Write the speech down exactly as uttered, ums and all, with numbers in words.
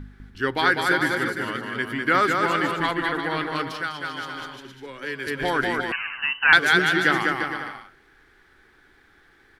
Joe Biden, Joe Biden said he's going to run, and if he does run, he's probably going to run unchallenged in his party. That's who you got.